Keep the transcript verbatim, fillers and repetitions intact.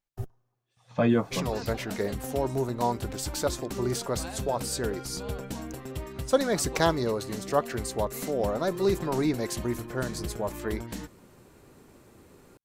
Firefox. Adventure game before moving on to the successful Police Quest SWAT series. Sonny makes a cameo as the instructor in SWAT four, and I believe Marie makes a brief appearance in SWAT three.